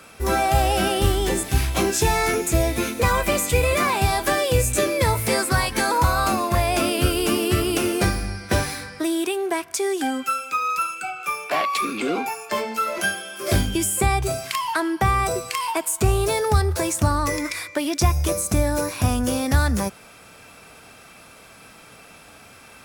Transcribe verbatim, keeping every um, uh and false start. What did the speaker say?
Ways enchanted. Now every street that I ever used to know feels like a hallway leading back to you. Back to you? You said I'm bad at staying in one place long, but your jacket's still hanging on my